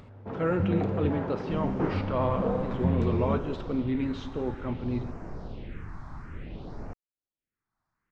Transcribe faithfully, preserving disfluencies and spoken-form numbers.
Currently, Alimentation Couche-Tard is one of the largest convenience store companies